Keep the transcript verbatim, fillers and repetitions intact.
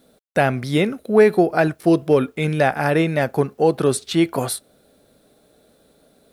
También juego al fútbol en la arena con otros chicos.